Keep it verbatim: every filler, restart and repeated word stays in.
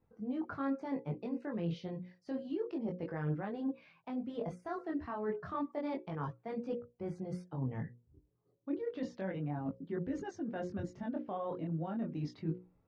new content and information so you can hit the ground running and be a self-empowered, confident, and authentic business owner. When you're just starting out, your business investments tend to fall in one of these two